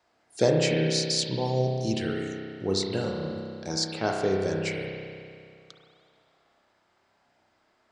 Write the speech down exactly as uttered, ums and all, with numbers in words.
Venture's small eatery was known as Cafe Venture.